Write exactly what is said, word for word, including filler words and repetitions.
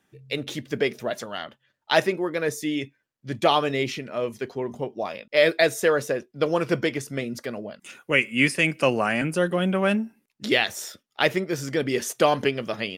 and keep the big threats around. I think we're going to see the domination of the quote-unquote Lion. As, as Sarah said, the one with the biggest mane's going to win. Wait, you think the Lions are going to win? Yes. I think this is going to be a stomping of the Hyena.